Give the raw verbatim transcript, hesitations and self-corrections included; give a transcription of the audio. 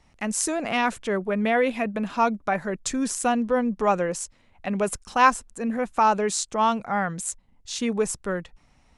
And soon after, when Mary had been hugged by her two sunburned brothers and was clasped in her father's strong arms, she whispered,